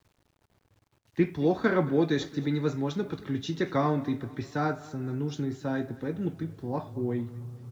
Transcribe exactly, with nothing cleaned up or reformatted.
Ты плохо работаешь, к тебе невозможно подключить аккаунты и подписаться на нужные сайты, поэтому ты плохой.